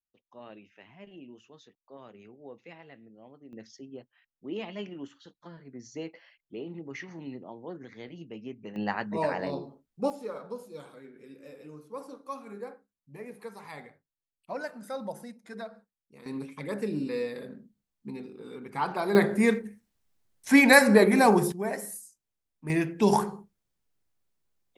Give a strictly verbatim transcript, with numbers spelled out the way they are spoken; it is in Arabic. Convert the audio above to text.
القهري، فهل الوسواس القهري هو فعلا من الامراض النفسيه؟ وايه علاج الوسواس القهري بالذات؟ لاني بشوفه من الامراض الغريبه جدا اللي عدت اه عليا. اه بص يا بص يا حبيبي، ال- ال- الوسواس القهري ده بيجي في كذا حاجه. هقول لك مثال بسيط كده، يعني من الحاجات اللي من اللي بتعدي علينا كتير. في ناس بيجي لها وسواس من التخن.